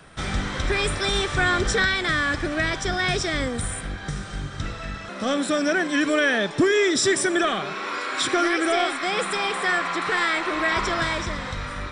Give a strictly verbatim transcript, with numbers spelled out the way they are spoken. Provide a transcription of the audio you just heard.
Chris Lee from China, congratulations. 다음 수상자는 일본의 브이 식스입니다. 축하드립니다. Next is 브이 식스 of Japan, congratulations.